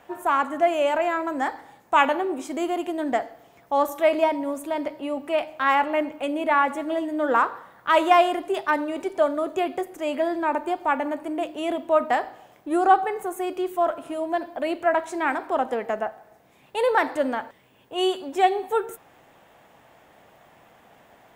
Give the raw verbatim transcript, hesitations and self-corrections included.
സാധ്യത ഏറെയാണെന്ന് പഠനം വിശദീകരിക്കുന്നുണ്ട്. Australia, New Zealand, U K, Ireland എന്നീ രാജ്യങ്ങളിൽ നിന്നുള്ള അയ്യായിരത്തി അഞ്ഞൂറ്റി തൊണ്ണൂറ്റി എട്ട് സ്ത്രീകളിൽ നടത്തിയ പഠനത്തിന്റെ ഈ report European society for human റീപ്രൊഡക്ഷനാണ് പുറത്തുവിട്ടത്. ഇനി മറ്റൊന്ന്, ഈ ജങ്ക് ഫുഡ്